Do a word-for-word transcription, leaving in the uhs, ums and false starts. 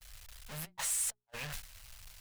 vässar